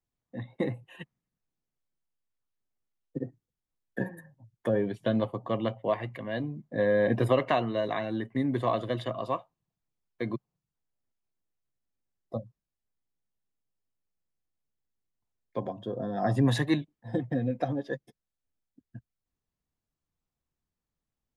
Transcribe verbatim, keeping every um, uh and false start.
طيب استنى افكر لك في واحد كمان. آه، انت اتفرجت على على الاثنين بتوع اشغال شقه صح؟ الجزء- طب- طبعا شو- آه، عايزين مشاكل. نفتح مشاكل.